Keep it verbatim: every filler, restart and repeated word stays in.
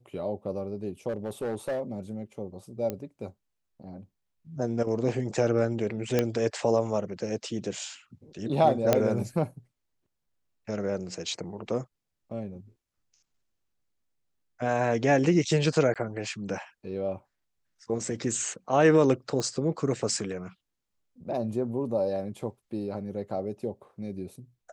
ya o kadar da değil. Çorbası olsa mercimek çorbası derdik de. Yani. Ben de burada hünkâr ben diyorum. Üzerinde et falan var bir de et iyidir deyip yani hünkâr aynen. Hünkâr beğendi seçtim burada. Aynen. Ee, geldik ikinci tura kanka şimdi. Eyvah. Son sekiz. Ayvalık tostu mu kuru fasulye mi? Bence burada yani çok bir hani rekabet yok. Ne diyorsun?